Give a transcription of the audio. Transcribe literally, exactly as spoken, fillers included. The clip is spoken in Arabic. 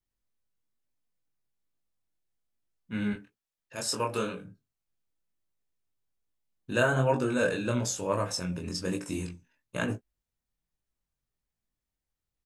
امم. تحس برضه. لا انا برضه، لا، اللمه الصغيره احسن بالنسبه لي كتير. يعني